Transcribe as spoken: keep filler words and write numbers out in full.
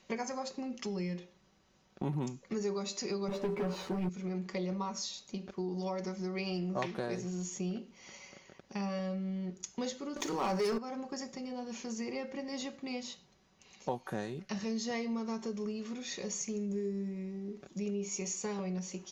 Por acaso eu gosto muito de ler. Uhum. Mas eu gosto, eu gosto daqueles livros mesmo calhamaços, tipo Lord of the Rings okay. e coisas assim. Um, mas por outro lado, eu agora uma coisa que tenho andado a fazer é aprender japonês. Ok. Arranjei uma data de livros assim de, de iniciação e não sei o